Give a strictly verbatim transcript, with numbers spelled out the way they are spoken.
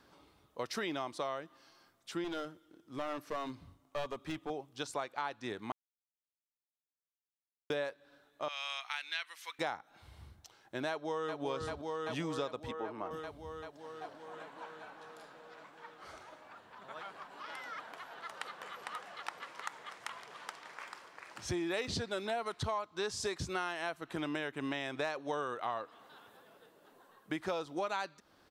or Trina, I'm sorry. Trina learned from other people just like I did. My, that uh, I never forgot. And that word that was word, word, use word, other word, people's money. That word, that word, that word, that word. See, they should have never taught this six nine African-American man that word, Art. Because what I